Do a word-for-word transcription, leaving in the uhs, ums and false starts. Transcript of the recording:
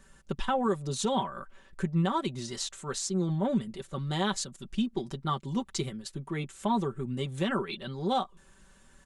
The power of the Tsar could not exist for a single moment if the mass of the people did not look to him as the great father whom they venerate and love.